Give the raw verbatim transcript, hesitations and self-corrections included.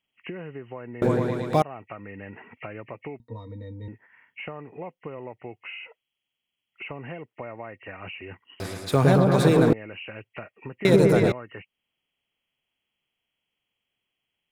työhyvinvoinnin parantaminen tai jopa tuplaaminen, niin se on loppujen lopuksi se on helppo ja vaikea asia. Se on helppo siinä mielessä, että me tiedetään oikeasti.